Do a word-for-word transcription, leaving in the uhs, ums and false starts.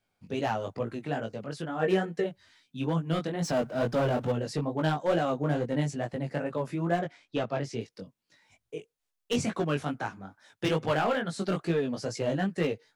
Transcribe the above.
operados, porque claro, te aparece una variante y vos no tenés a, a toda la población vacunada, o la vacuna que tenés las tenés que reconfigurar y aparece esto. Eh, ese es como el fantasma, pero por ahora nosotros ¿qué vemos hacia adelante?